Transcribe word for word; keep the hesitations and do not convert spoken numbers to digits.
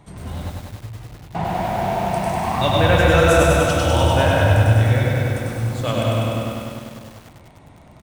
अब मेरा फिलहाल सब कुछ ऑफ है, ठीक है। सो